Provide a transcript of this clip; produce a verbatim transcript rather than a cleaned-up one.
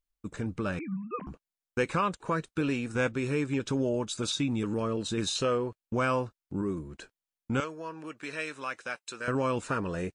Who can blame them? They can't quite believe their behavior towards the senior royals is so, well, rude. No one would behave like that to their royal family,